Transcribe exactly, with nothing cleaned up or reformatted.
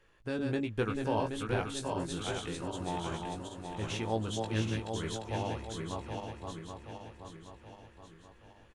Then many bitter thoughts passed through Susan's mind, and she almost envied Grace Polly.